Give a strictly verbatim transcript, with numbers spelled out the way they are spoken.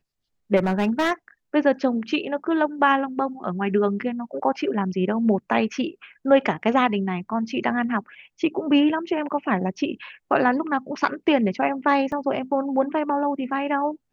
để mà gánh vác. Bây giờ chồng chị nó cứ lông ba lông bông ở ngoài đường kia, nó cũng có chịu làm gì đâu, một tay chị nuôi cả cái gia đình này, con chị đang ăn học. Chị cũng bí lắm chứ em có phải là chị gọi là lúc nào cũng sẵn tiền để cho em vay xong rồi em muốn muốn vay bao lâu thì vay đâu.